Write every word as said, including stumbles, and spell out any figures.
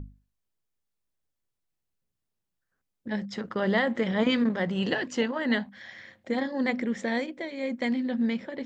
Los chocolates ahí en Bariloche, bueno, te das una cruzadita y ahí tenés los mejores